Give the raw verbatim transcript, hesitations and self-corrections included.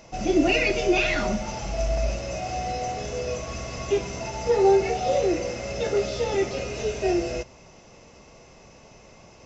Then where is it now? It's no longer here. It was shattered to pieces.